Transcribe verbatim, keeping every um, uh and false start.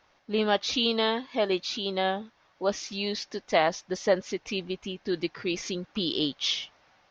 Limacina helicina was used to test the sensitivity to decreasing pH.